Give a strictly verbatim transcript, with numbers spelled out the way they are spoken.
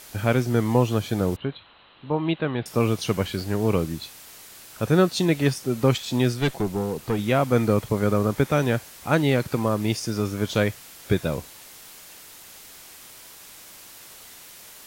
Charyzmy można się nauczyć, bo mitem jest to, że trzeba się z nią urodzić. A ten odcinek jest dość niezwykły, bo to ja będę odpowiadał na pytania, a nie jak to ma miejsce zazwyczaj pytał.